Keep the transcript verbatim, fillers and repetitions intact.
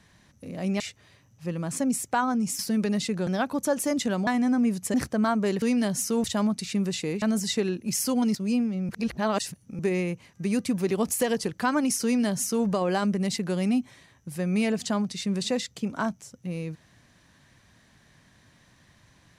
העניין, ולמעשה מספר הניסויים בנשק גרעיני. אני רק רוצה לציין שלמרות איננה מבצע נחתמה ב-אלף נעשו אלף תשע מאות תשעים ושש. העניין הזה של איסור הניסויים עם גיל קהל רש ביוטיוב ולראות סרט של כמה ניסויים נעשו בעולם בנשק גרעיני, ומ-אלף תשע מאות תשעים ושש כמעט...